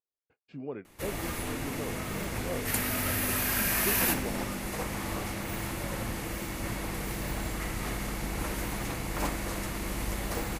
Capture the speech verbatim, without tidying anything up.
She wanted everyone to know that